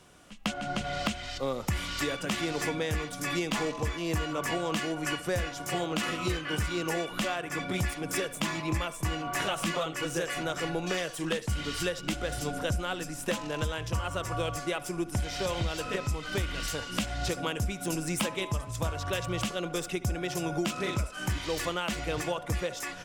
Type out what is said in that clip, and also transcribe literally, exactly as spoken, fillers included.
Uh, die attackeren und vermehren uns wie wir kooperieren in Laboren, wo wir gefährliche Formen kreieren, dosieren hochgradige Beats mit Sätzen, die die Massen in einen krassen Band versetzen, nach immer mehr zu lächeln. Wir flächen die Besten und fressen alle die Steppen, denn allein schon Assad bedeutet die absolute Zerstörung aller Deppen und Fakers. Check meine Beats und du siehst, da geht was. Und zwar das gleich mich brennen, bös Kick mit der Mischung und guten Papers. Die Flow-Fanatiker im Wortgefecht,